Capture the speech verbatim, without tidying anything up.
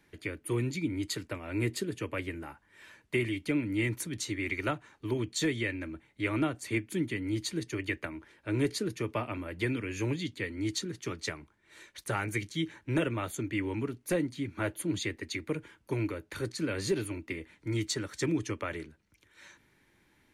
저 존직 니칠 등 응애칠 줘봐인라 대리 경 년츠 치비리라 로즈옌님 영나 쳄준제 니칠 줘게 등 응애칠 줘봐 아마 연으로 종지제 니칠 줘장 잔즈기 너마순 비워물 잔지 마충셰데 지버 공가 터질 어지르종데 니칠 흑점우 줘봐릴